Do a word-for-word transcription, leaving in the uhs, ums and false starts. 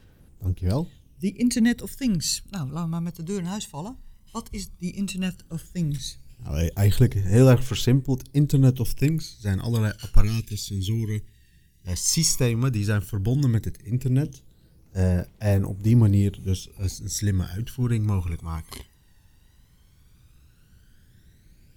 Dankjewel. The Internet of Things. Nou, laten we maar met de deur in huis vallen. Wat is the Internet of Things? Nou, eigenlijk heel erg versimpeld. Internet of Things zijn allerlei apparaten, sensoren, uh, systemen die zijn verbonden met het internet. Uh, en op die manier dus een slimme uitvoering mogelijk maken.